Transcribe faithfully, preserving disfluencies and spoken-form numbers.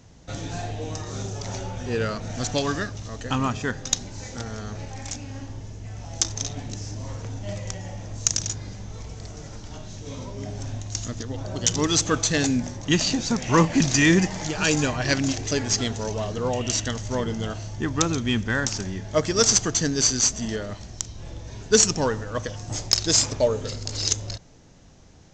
Är det en small burger? Okay. I'm not sure. Uh, okay, well, okay, we'll just pretend. Your ships are broken, dude. Yeah, I know. I haven't played this game for a while. They're all just kind of thrown in there. Your brother would be embarrassed of you. Okay, let's just pretend this is the. Uh, this is the Paul Revere. Okay, this is the Paul Revere.